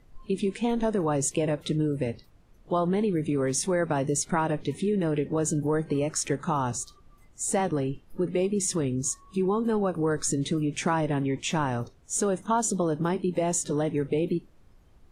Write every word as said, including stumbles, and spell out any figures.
if you can't otherwise get up to move it. While many reviewers swear by this product, a few note it wasn't worth the extra cost. Sadly, with baby swings, you won't know what works until you try it on your child, so if possible it might be best to let your baby